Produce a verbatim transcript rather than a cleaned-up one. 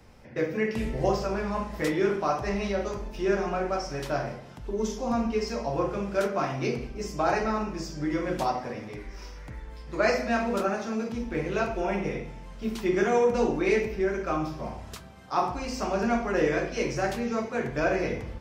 Definitely बहुत समय हम फेलियर पाते हैं या तो फियर हमारे पास रहता है, तो उसको हम कैसे ओवरकम कर पाएंगे इस बारे में हम इस वीडियो में बात करेंगे। तो गाइस मैं आपको बताना चाहूंगा कि पहला पॉइंट है कि figure out the where fear comes from. आपको ये समझना पड़ेगा कि एग्जैक्टली जो आपका डर है